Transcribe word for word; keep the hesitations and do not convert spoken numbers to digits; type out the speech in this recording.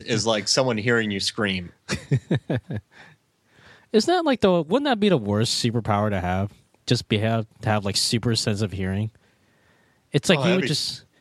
is like someone hearing you scream. Isn't that like the? Wouldn't that be the worst superpower to have? Just be have to have like super sense of hearing. It's like oh, you would be... just